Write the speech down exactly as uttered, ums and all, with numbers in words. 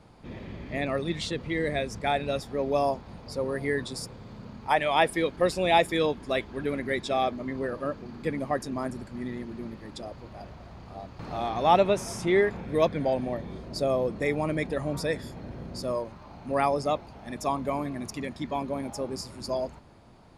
And our leadership here has guided us real well. So we're here just, I know I feel, personally, I feel like we're doing a great job. I mean, we're, we're getting the hearts and minds of the community, and we're doing a great job with that. Uh, uh, a lot of us here grew up in Baltimore, so they want to make their home safe. So morale is up, and it's ongoing, and it's going to keep on going until this is resolved.